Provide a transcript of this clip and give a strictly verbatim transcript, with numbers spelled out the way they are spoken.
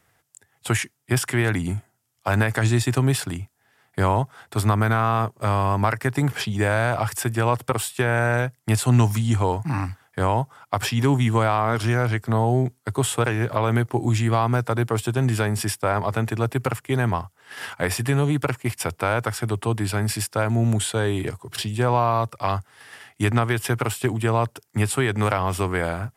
Což je skvělý, ale ne každý si to myslí. Jo? To znamená, uh, marketing přijde a chce dělat prostě něco novýho. Hmm. Jo? A přijdou vývojáři a řeknou, jako sorry, ale my používáme tady prostě ten design systém a ten tyhle ty prvky nemá. A jestli ty nový prvky chcete, tak se do toho design systému musí jako přidělat a jedna věc je prostě udělat něco jednorázově